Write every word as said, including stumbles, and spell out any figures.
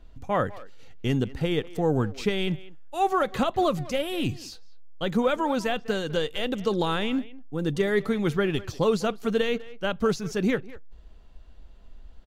part in the pay it forward chain over a couple of days. Like whoever was at the, the end of the line when the Dairy Queen was ready to close up for the day, that person said, here,